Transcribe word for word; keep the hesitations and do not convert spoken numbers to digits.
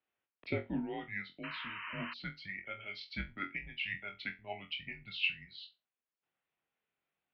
Takoradi is also a port city and has timber, energy and technology industries.